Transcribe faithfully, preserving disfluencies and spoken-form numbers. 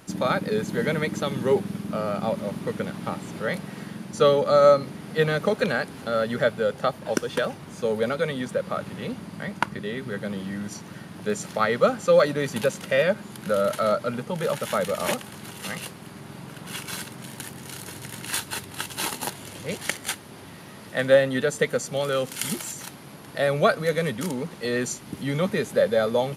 This part is we're going to make some rope uh, out of coconut husk, right? So um, in a coconut, uh, you have the tough outer shell, so we're not going to use that part today, right? Today we're going to use this fiber. So what you do is you just tear the uh, a little bit of the fiber out, right? Okay. And then you just take a small little piece, and what we're going to do is, you notice that there are long